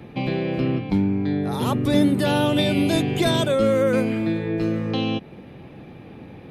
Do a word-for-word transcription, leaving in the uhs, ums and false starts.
I've been down in the gutter.